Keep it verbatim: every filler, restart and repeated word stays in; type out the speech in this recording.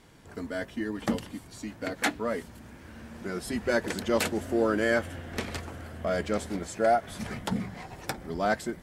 Come back here, which helps keep the seat back upright. Now the seat back is adjustable fore and aft by adjusting the straps. Relax it